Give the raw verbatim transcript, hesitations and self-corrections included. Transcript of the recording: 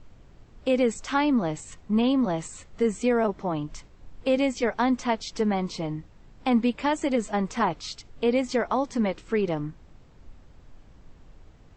It is timeless, nameless, the zero point. It is your untouched dimension. And because it is untouched, it is your ultimate freedom.